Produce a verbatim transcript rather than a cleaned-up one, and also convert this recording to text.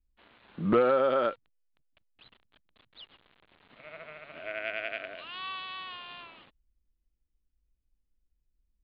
Bleh.